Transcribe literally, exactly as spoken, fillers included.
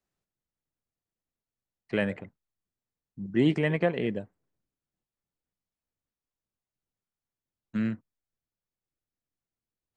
كلينيكال. بري كلينيكال ايه ده؟ امم